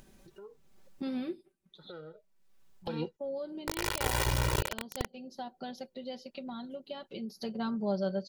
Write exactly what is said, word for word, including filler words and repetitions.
हम्म। हाँ, आप बोलिए। फोन में ना क्या सेटिंग्स आप कर सकते हो, जैसे कि मान लो कि आप इंस्टाग्राम बहुत ज्यादा